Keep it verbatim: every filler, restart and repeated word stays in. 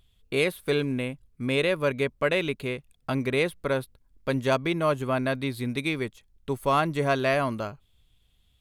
ਇਸ ਫਿਲਮ ਨੇ ਮੇਰੇ ਵਰਗੇ ਪੜ੍ਹੇ-ਲਿਖੇ, ਅੰਗਰੇਜ਼-ਪ੍ਰਸਤ ਪੰਜਾਬੀ ਨੌਜਵਾਨਾਂ ਦੀ ਜ਼ਿੰਦਗੀ ਵਿਚ ਤੂਫਾਨ ਜਿਹਾ ਲੈ ਆਉਂਦਾ.